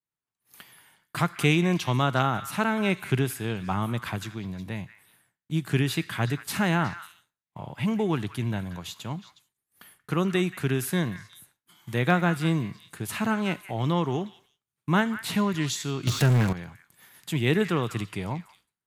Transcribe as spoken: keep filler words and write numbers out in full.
각 개인은 저마다 사랑의 그릇을 마음에 가지고 있는데 이 그릇이 가득 차야 어, 행복을 느낀다는 것이죠. 그런데 이 그릇은 내가 가진 그 사랑의 언어로만 채워질 수 있다는 거예요. 좀 예를 들어 드릴게요.